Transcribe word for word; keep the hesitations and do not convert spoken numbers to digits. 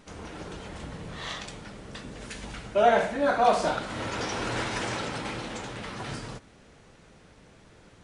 Ragazzi, prima cosa,